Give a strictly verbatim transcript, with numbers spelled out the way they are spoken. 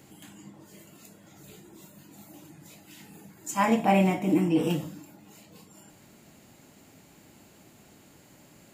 Sali pa rin natin ang liig.